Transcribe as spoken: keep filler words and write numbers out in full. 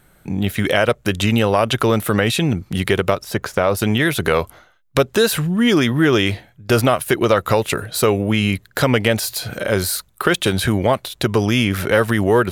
If you add up the genealogical information, you get about six thousand years ago. But this really, really does not fit with our culture. So we come against, as Christians who want to believe every word